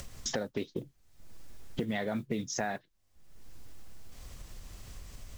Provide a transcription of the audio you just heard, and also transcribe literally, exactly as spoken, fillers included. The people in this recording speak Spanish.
estrategia, que me hagan pensar.